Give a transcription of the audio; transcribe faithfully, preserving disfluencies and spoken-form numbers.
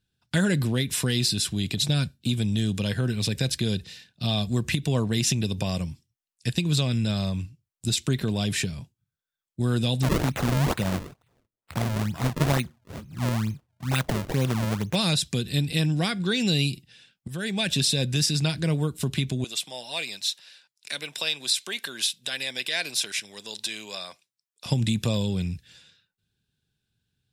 I heard a great phrase this week. It's not even new, but I heard it. I was like, that's good. Uh, where people are racing to the bottom. I think it was on um, the Spreaker live show where all the people go. Um, I, I'm not going to throw them under the bus, but, and, and Rob Greenlee very much has said this is not going to work for people with a small audience. I've been playing with Spreaker's dynamic ad insertion where they'll do uh, Home Depot and